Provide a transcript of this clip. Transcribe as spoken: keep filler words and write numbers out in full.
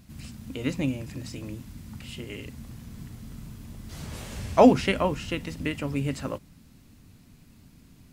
Yeah, this nigga ain't finna see me. Shit. Oh shit, oh shit, this bitch over here tele-